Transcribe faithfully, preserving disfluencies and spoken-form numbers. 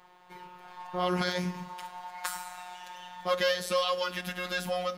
Alright. Okay, so I want you to do this one with